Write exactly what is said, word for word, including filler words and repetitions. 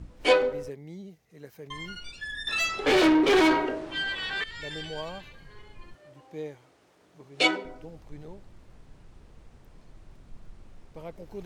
les amis et la famille, la mémoire du père Bruno, dont Bruno, par un concours